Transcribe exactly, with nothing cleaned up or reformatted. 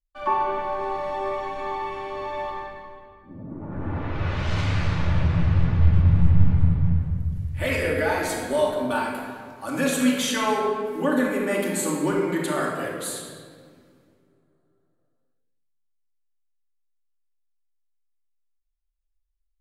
Hey there guys, welcome back. On this week's show, we're going to be making some wooden guitar picks.